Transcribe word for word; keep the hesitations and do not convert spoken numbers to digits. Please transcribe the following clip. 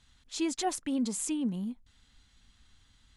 She's just been to see me.